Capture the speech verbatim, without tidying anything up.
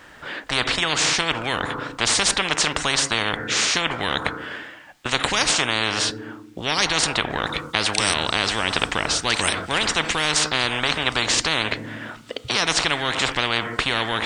The appeal should work. The system that's in place there should work. The question is, why doesn't it work as well as running to the press? Like, right. running to the press and making a big stink, yeah, that's going to work just by the way P R works